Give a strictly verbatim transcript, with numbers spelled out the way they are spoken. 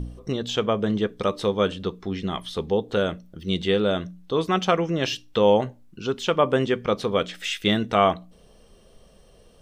Nie trzeba będzie pracować do późna w sobotę, w niedzielę. To oznacza również to, że trzeba będzie pracować w święta,